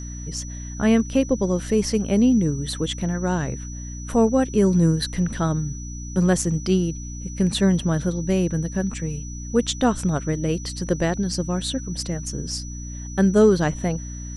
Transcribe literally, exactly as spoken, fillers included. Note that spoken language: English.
I am capable of facing any news which can arrive, for what ill news can come, unless indeed it concerns my little babe in the country, which doth not relate to the badness of our circumstances, and those I thank